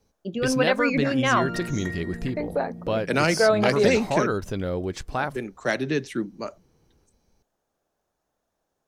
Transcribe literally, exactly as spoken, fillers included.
You're doing it's whatever you're doing now. It's never been easier to communicate with people. Exactly. But and it's I, I think harder to know which platform. Been credited through my,